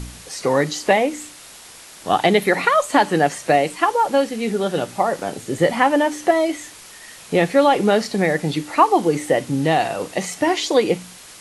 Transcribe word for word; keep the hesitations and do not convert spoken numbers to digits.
storage space? Well, and if your house has enough space, how about those of you who live in apartments? Does it have enough space? You know, if you're like most Americans, you probably said no, especially if